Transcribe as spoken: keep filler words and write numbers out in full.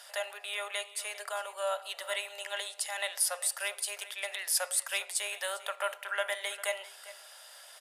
വീഡിയോയിലേക്ക് ചെയ്ത് കാണുക. ഇതുവരെയും നിങ്ങൾ ഈ ചാനൽ സബ്സ്ക്രൈബ് ചെയ്തിട്ടില്ലെങ്കിൽ സബ്സ്ക്രൈബ് ചെയ്ത് തൊട്ടടുത്തുള്ള ബെൽ ഐക്കൺ